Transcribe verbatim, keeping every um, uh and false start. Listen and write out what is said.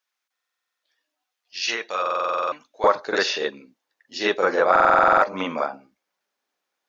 Gepa quart creixent, gepa llevant quart minvant.